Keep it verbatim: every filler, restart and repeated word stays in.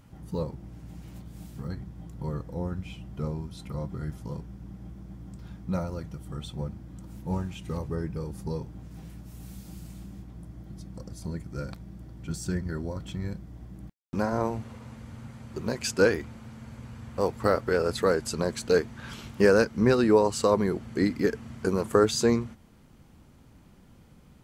float, right? Or orange, dough, strawberry, float. No, I like the first one. Orange, strawberry, dough, float. So look at that. Just sitting here watching it. Now, the next day. Oh crap, yeah, that's right, it's the next day. Yeah, that meal you all saw me eat in the first scene,